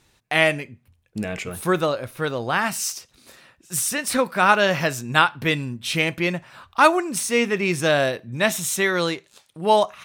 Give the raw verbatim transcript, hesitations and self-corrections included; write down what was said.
And naturally, for the for the last, since Okada has not been champion, I wouldn't say that he's a necessarily, well,